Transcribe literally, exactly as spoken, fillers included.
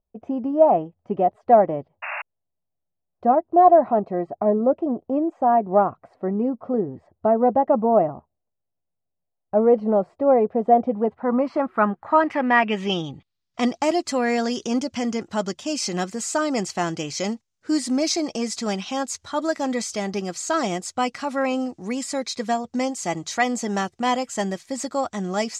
T D A to get started. Dark Matter Hunters are looking inside rocks for new clues by Rebecca Boyle. Original story presented with permission from Quanta Magazine, an editorially independent publication of the Simons Foundation, whose mission is to enhance public understanding of science by covering research developments and trends in mathematics and the physical and life